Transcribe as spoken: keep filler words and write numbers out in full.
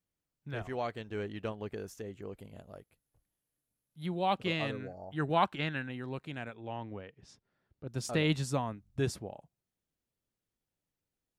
No. If you walk into it, you don't look at the stage. You're looking at like. You walk in. You walk in, and you're looking at it long ways, but the stage okay. is on this wall.